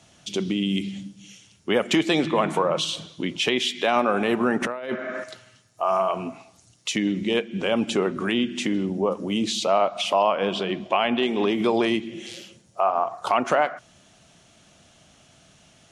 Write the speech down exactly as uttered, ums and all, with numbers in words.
to be, we have two things going for us. We chase down our neighboring tribe um, to get them to agree to what we saw, saw as a binding legally uh, contract.